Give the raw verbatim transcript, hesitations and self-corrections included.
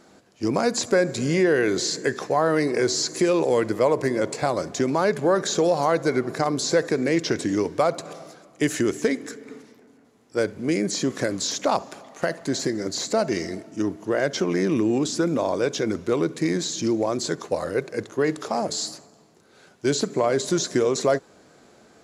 You might spend years acquiring a skill or developing a talent. You might work so hard that it becomes second nature to you. But if you think that means you can stop practicing and studying, you gradually lose the knowledge and abilities you once acquired at great cost. This applies to skills like